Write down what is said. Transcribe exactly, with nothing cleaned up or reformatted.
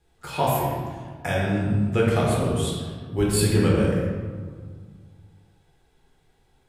Coffee and the Cosmos with Sigma Bay.